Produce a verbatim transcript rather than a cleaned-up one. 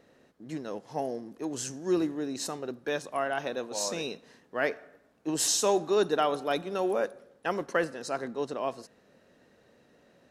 you know, home. It was really, really some of the best art I had ever Quality. seen, right? It was so good that I was like, you know what? I'm a president, so I could go to the office.